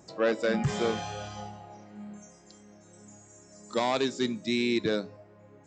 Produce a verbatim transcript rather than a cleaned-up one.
presence. God is indeed